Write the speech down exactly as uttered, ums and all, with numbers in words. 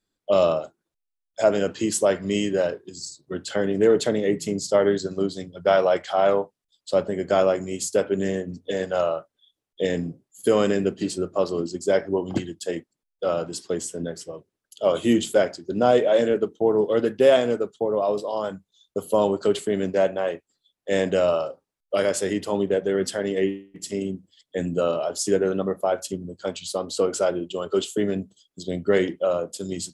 uh, having a piece like me that is returning, they're returning eighteen starters and losing a guy like Kyle. So I think a guy like me stepping in and uh, and filling in the piece of the puzzle is exactly what we need to take uh, this place to the next level. Oh, a huge factor. The night I entered the portal, or the day I entered the portal, I was on the phone with Coach Freeman that night. And uh, like I said, he told me that they're returning eighteen, and uh, I see that they're the number five team in the country. So I'm so excited to join. Coach Freeman has been great uh, to me